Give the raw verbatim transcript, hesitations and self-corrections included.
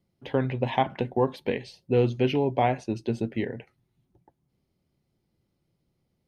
When I returned to the haptic workspace, those visual biases disappeared.